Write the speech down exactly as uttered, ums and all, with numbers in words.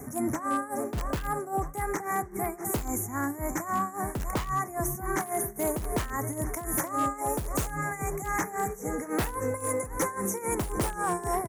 긴팔 반복된 패턴 세상을 다 가려서 냈을 아득한 사이 처음에 가려진 그 맘이 느껴지는 걸